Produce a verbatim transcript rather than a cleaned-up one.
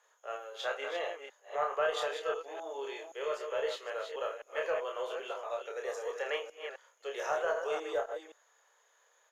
शादी में वहाँ बारिश आ गई तो पूरी बेवसी बारिश मेरा पूरा मेकअप नौजुबिल्लाह होते नहीं, तो लिहाजा कोई भी